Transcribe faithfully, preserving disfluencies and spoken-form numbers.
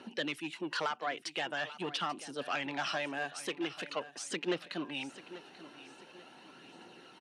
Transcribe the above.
then if you can collaborate together, your chances of owning a home are significant, significantly